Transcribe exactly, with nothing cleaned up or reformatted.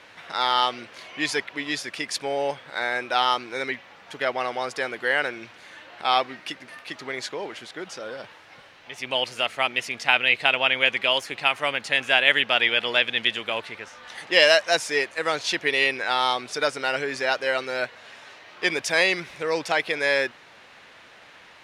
Um, used the, we used the kicks more, and, um, and then we took our one-on-ones down the ground, and uh, we kicked, kicked a winning score, which was good. So yeah. Missing Walters up front, missing Taberner, kind of wondering where the goals could come from. It turns out everybody had eleven individual goal kickers. Yeah, that, that's it. Everyone's chipping in, um, so it doesn't matter who's out there on the in the team. They're all taking their